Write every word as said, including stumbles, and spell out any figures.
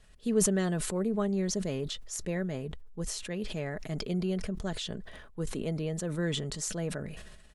He was a man of forty-one years of age, spare-made, with straight hair and Indian complexion, with the Indians' aversion to slavery.